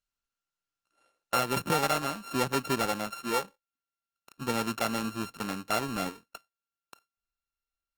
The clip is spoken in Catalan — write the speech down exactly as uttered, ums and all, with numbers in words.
En aquest programa s'hi ha fet una donació de medicaments instrumental mèdic.